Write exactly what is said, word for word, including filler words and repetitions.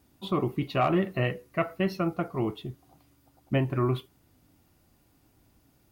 sponsor ufficiale è Caffè Santa Croce, mentre lo